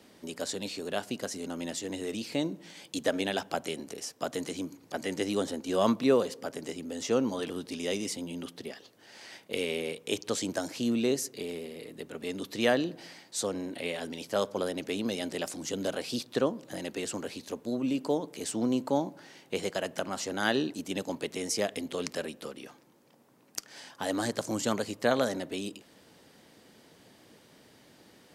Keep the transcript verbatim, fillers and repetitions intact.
indicaciones geográficas y denominaciones de origen, y también a las patentes. Patentes, patentes digo en sentido amplio, es patentes de invención, modelos de utilidad y diseño industrial. Eh, estos intangibles eh, de propiedad industrial son eh, administrados por la D N P I mediante la función de registro. La D N P I es un registro público que es único, es de carácter nacional y tiene competencia en todo el territorio. Además de esta función registrar, la D N P I